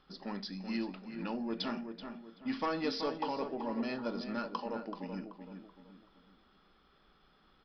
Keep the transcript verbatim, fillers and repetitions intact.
is going to yield no return. You find yourself caught up over a man that is not caught up over you.